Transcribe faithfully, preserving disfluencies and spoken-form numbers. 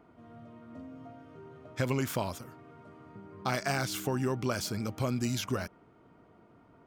Heavenly Father, I ask for your blessing upon these graduates.